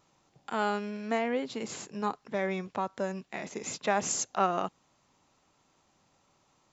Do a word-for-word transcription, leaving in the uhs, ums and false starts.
um marriage is not very important as it's just a